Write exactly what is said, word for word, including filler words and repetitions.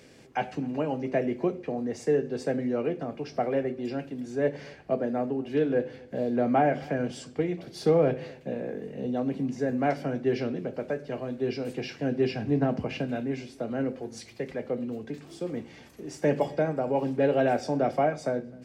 à tout le moins, on est à l'écoute, puis on essaie de s'améliorer. Tantôt, je parlais avec des gens qui me disaient « Ah, ben dans d'autres villes, euh, le maire fait un souper, tout ça. Euh, » Il y en a qui me disaient « Le maire fait un déjeuner. » Ben, peut-être qu'il y aura un déjeuner, que je ferai un déjeuner dans la prochaine année, justement, là, pour discuter avec la communauté, tout ça. Mais c'est important d'avoir une belle relation d'affaires. Ça